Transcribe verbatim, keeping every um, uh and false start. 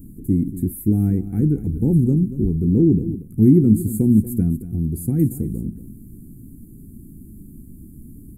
to, to fly either above them or below them, or even to some extent on the sides of them.